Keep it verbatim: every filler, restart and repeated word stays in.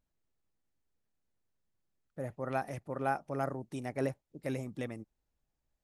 Pero es por la, es por la, por la rutina que les, que les implementé.